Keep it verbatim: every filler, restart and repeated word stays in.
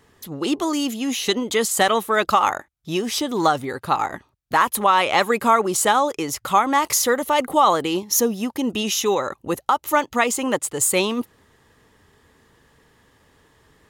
We believe you shouldn't just settle for a car. You should love your car. That's why every car we sell is CarMax certified quality, so you can be sure with upfront pricing that's the same.